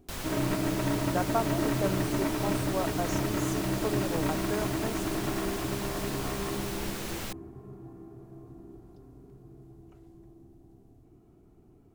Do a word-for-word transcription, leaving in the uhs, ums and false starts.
La parole est à Monsieur François Assens, premier orateur inscrit.